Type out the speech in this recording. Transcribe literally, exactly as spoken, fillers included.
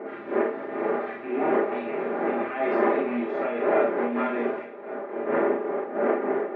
in high school, you started to matter